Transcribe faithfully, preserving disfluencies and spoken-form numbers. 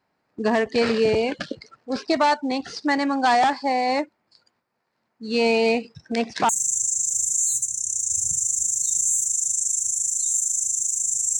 घर के लिए। उसके बाद नेक्स्ट मैंने मंगाया है ये नेक्स्ट